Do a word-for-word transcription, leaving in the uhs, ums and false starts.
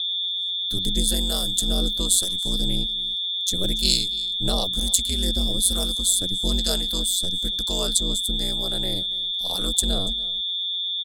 తుది డిజైన్ నా అంచనాలతో సరిపోదని, చివరికి నా అభిరుచికి లేదా అవసరాలకు సరిపోని దానితో సరిపెట్టుకోవాల్సి వస్తుందేమోననే ఆలోచన